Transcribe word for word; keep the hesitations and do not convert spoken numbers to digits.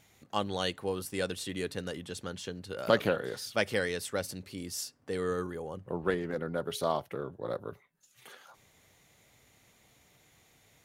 Unlike, what was the other Studio ten that you just mentioned? Uh, Vicarious. Vicarious, rest in peace. They were a real one. Or Raven or Neversoft or whatever.